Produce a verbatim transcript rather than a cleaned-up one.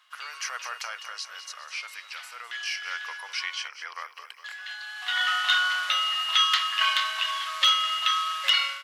Current tripartite presidents are Shafik Jaferovic, Relko Komšić, and Milorad Dodik.